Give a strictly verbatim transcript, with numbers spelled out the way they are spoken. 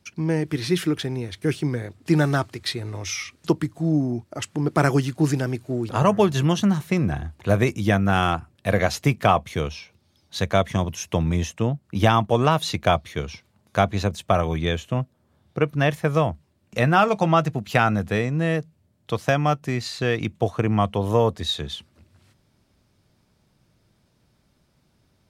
με υπηρεσίες φιλοξενίας και όχι με την ανάπτυξη ενός τοπικού, ας πούμε, παραγωγικού δυναμικού. Άρα ο πολιτισμός είναι Αθήνα. Δηλαδή για να εργαστεί κάποιος σε κάποιον από τους τομείς του, για να απολαύσει κάποιος κάποιες από τις παραγωγές του, πρέπει να έρθει εδώ. Ένα άλλο κομμάτι που πιάνεται είναι το θέμα της υποχρηματοδότησης.